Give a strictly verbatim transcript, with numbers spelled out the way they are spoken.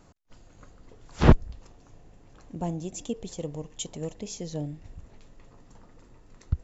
бандитский петербург четвертый сезон